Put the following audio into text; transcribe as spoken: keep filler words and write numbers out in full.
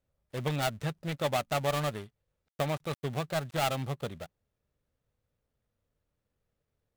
ଏବଂ ଆଧ୍ୟାତ୍ମିକ ବାତାବରଣରେ ସମସ୍ତ ଶୁଭ କାର୍ଯ୍ୟ ଆରମ୍ଭ କରିବା।